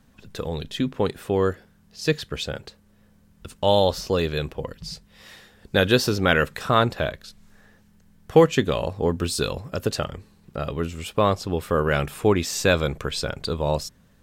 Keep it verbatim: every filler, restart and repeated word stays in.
to only two point four six percent of all slave imports. Now, just as a matter of context, Portugal, or Brazil at the time, uh, was responsible for around forty-seven percent of all